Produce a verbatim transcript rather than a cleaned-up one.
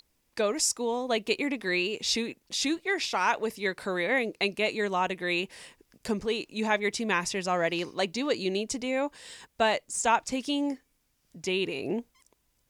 go to school, like get your degree, shoot shoot your shot with your career and, and get your law degree complete. You have your two masters already. Like do what you need to do, but stop taking dating